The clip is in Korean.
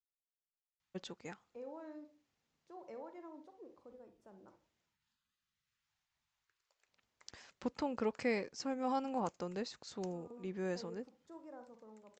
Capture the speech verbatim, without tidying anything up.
쪽이야. 애월 쪽 애월이랑은 조금 거리가 있지 않나? 보통 그렇게 설명하는 것 같던데, 숙소 어, 아니 리뷰에서는. 북쪽이라서 그런가